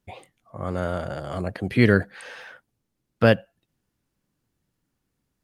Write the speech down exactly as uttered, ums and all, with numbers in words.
on a on a computer, but